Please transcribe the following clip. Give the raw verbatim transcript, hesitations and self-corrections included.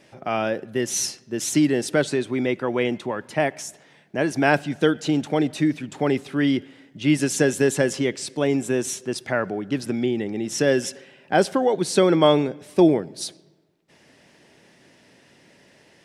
uh, this, this seed, and especially as we make our way into our text. And that is Matthew thirteen, twenty-two through twenty-three. Jesus says this as he explains this, this parable. He gives the meaning, and he says, "As for what was sown among thorns,